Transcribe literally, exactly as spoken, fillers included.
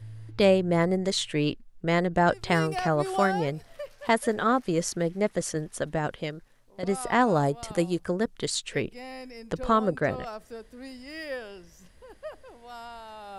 Day man in the street, man about town Californian, has an obvious magnificence about him that is allied to the eucalyptus tree, the pomegranate.